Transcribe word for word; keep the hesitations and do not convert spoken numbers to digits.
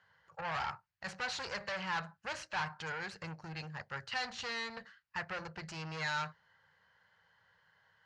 aura, especially if they have risk factors, including hypertension, hyperlipidemia,